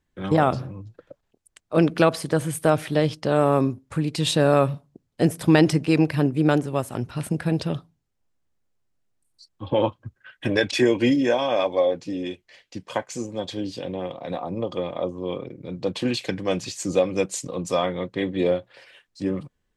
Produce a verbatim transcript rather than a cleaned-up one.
Genau, Ja, also und glaubst du, dass es da vielleicht ähm, politische Instrumente geben kann, wie man sowas anpassen könnte? oh, in der Theorie ja, aber die, die Praxis ist natürlich eine, eine andere. Also natürlich könnte man sich zusammensetzen und sagen, okay, wir, wir